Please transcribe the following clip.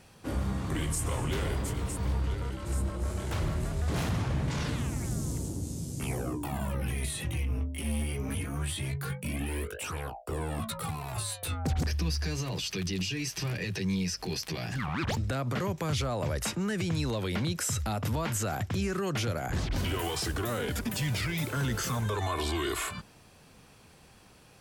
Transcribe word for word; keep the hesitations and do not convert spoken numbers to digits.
представляет You are listening e-music electro podcast. Кто сказал, что диджейство — это не искусство? Добро пожаловать на виниловый микс от Вадза и Роджера. Для вас играет диджей Александр Марзуев.